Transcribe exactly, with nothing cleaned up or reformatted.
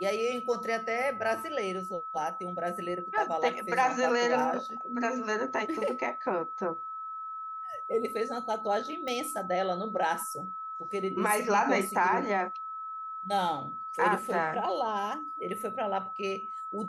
E aí eu encontrei até brasileiros lá. Tem um brasileiro que Ah, estava lá que tem- fez uma brasileiro, tatuagem. brasileiro tá em tudo que é canto. Ele fez uma tatuagem imensa dela no braço, porque ele disse Mas que lá na conseguiu. Itália, Não, ele ah, foi tá. para lá, ele foi para lá porque o